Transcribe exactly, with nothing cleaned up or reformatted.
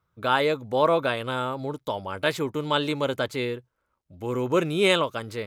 गायक बरो गायना म्हूण तोमाटां शेंवटून मारलीं मरे ताचेर. बरोबर न्ही हें लोकांचें.